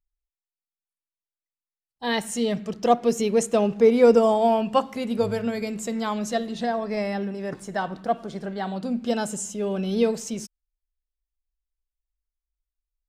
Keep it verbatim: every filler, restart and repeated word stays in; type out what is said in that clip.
Eh sì, purtroppo sì, questo è un periodo un po' critico per noi che insegniamo sia al liceo che all'università. Purtroppo ci troviamo tu in piena sessione, io sì,